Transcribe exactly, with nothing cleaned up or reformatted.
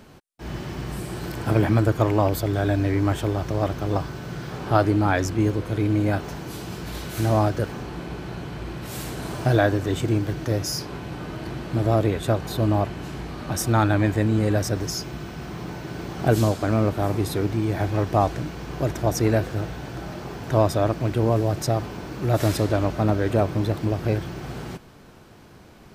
أبو أحمد ذكر الله وصلى على النبي. ما شاء الله تبارك الله. هذه ماعز بيض وكريميات نوادر. العدد عشرين بتيس. مضاريع شرط سونار. أسنانها من ثنية إلى سدس. الموقع المملكة العربية السعودية حفر الباطن. والتفاصيل أكثر تواصل على رقم الجوال واتساب. ولا تنسوا دعم القناة بإعجابكم. جزاكم الله خير.